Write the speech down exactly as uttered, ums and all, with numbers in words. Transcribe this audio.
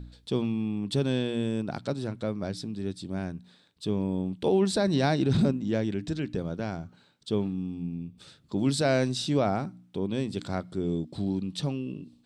좀 저는 아까도 잠깐 말씀드렸지만 좀 또 울산이야 이런 이야기를 들을 때마다 좀 그 울산시와 또는 이제 각 그 군청